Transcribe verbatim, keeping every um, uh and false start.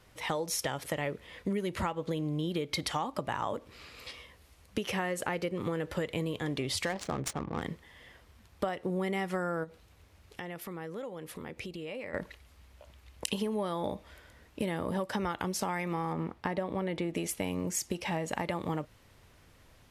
held stuff that I really probably needed to talk about because I didn't want to put any undue stress on someone. But whenever, I know for my little one, for my P D A-er, he will, you know, he'll come out, I'm sorry, Mom, I don't want to do these things because I don't want to